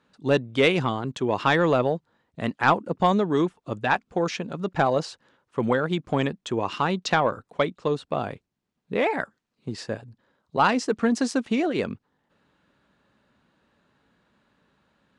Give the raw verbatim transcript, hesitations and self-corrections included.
led Gihon to a higher level and out upon the roof of that portion of the palace from where he pointed to a high tower quite close by. "There," he said, "lies the Princess of Helium."